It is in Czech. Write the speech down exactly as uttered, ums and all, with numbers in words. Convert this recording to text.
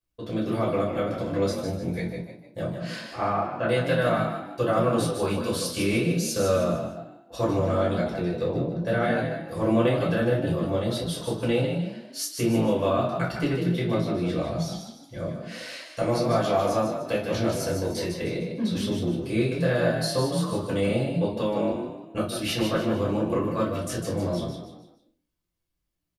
Potom je druhá byla právě v tom adolescentním věku. Jo. A tady je teda to dáno do spojitosti s hormonální aktivitou, která je hormony, adrenální hormony, jsou schopny stimulovat aktivitu těch mazových žláz. Jo. Ta mazová žláza, to je tvořena z cembocity, což jsou buňky, které jsou schopny potom na tu zvýšenou hladinu hormonu produkovat více toho mazu.